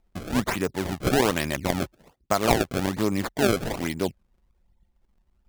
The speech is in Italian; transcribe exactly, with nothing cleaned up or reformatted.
difficile posizione, ne abbiamo parlato nei giorni scorsi,